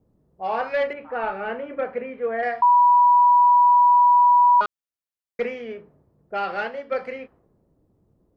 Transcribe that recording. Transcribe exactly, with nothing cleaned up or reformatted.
already कागानी बकरी जो है, बकरी कागानी बकरी